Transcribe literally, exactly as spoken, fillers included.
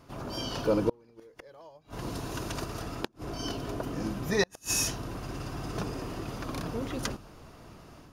gonna go anywhere at all. And this, what would you say?